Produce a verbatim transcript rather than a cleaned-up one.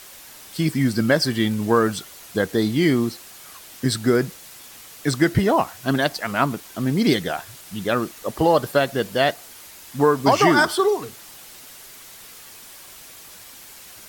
Keith used the messaging words that they use is good. It's good P R. I mean, that's. I mean, I'm a, I'm a media guy. You got to applaud the fact that that word was oh, used. Oh no, absolutely.